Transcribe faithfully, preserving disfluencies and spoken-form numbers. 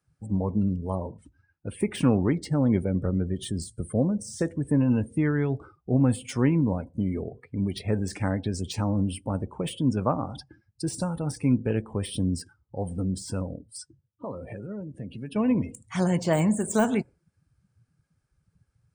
Modern Love, a fictional retelling of Abramovich's performance set within an ethereal, almost dreamlike New York, in which Heather's characters are challenged by the questions of art to start asking better questions of themselves. Hello, Heather, and thank you for joining me. Hello, James. It's lovely.